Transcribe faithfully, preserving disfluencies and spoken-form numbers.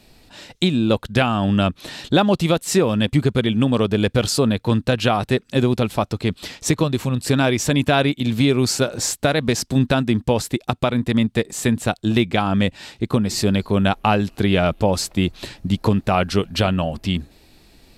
Il lockdown. La motivazione, più che per il numero delle persone contagiate, è dovuta al fatto che, secondo i funzionari sanitari, il virus starebbe spuntando in posti apparentemente senza legame e connessione con altri uh, posti di contagio già noti.